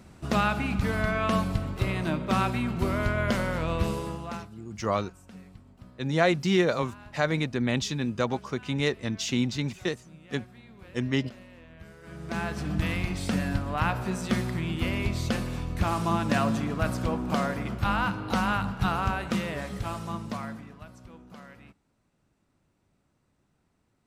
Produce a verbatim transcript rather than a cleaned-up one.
Barbie girl in a Barbie world. You draw the, and the idea of having a dimension and double clicking it and changing it and, and making imagination, life is your creation. Come on, L G, let's go party. Ah, ah, ah, yeah. Come on, Barbie, let's go party.